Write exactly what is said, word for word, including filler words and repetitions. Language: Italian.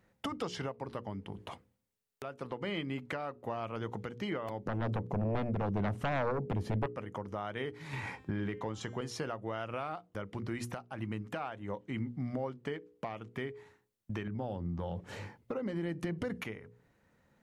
Tutto si rapporta con tutto. L'altra domenica qua a Radio Cooperativa ho parlato con un membro della FAO, per esempio, per ricordare le conseguenze della guerra dal punto di vista alimentario in molte parti del mondo. Però mi direte perché?